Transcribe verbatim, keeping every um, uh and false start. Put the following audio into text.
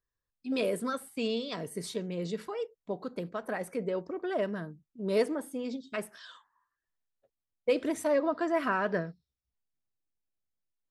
E mesmo assim, ah, esse shimeji foi pouco tempo atrás que deu o problema. Mesmo assim, a gente faz. Sempre sai alguma coisa errada.